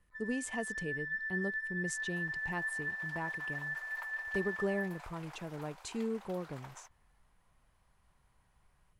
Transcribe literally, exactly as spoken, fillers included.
Louise hesitated and looked from Miss Jane to Patsy and back again. They were glaring upon each other like two gorgons.